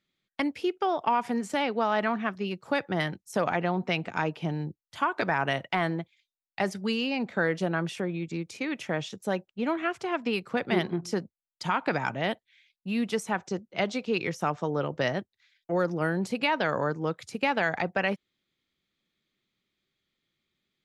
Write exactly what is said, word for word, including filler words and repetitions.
And people often say, well, I don't have the equipment, so I don't think I can talk about it. And as we encourage, and I'm sure you do too, Trish, it's like, you don't have to have the equipment mm-hmm. to talk about it. You just have to educate yourself a little bit or learn together or look together. I, but I